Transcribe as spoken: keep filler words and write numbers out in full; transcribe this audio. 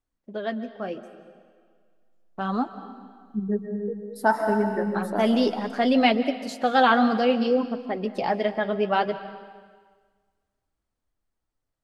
تتغدي كويس. فاهمة؟ صح جدا، صح. هتخلي هتخلي معدتك تشتغل على مدار اليوم، فتخليكي قادرة تاخدي بعض